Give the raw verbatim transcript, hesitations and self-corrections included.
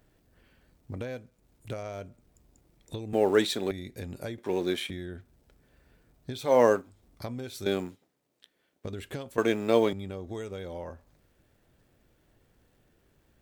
My dad died a little more recently in April of this year. It's hard. I miss them, but there's comfort in knowing, you know, where they are.